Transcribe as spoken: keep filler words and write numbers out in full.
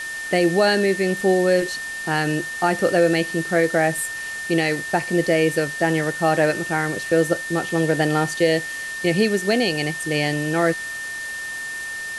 they were moving forward. Um, I thought they were making progress. You know, back in the days of Daniel Ricciardo at McLaren, which feels much longer than last year, you know, he was winning in Italy, and Norris